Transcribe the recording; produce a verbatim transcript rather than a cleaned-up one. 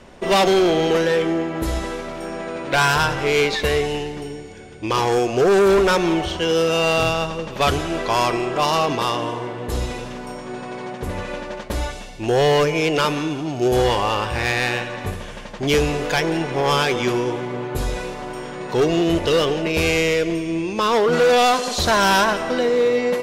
Vong linh đã hy sinh, màu mũ năm xưa vẫn còn đó màu. Mỗi năm mùa hè những cánh hoa dù cùng tưởng niệm máu lửa xạc lên.